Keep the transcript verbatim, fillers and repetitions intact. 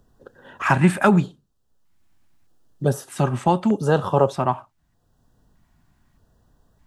حريف قوي، بس تصرفاته زي الخرا بصراحة.